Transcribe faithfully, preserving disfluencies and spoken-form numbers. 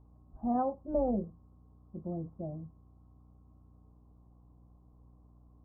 "Help me," the boy said.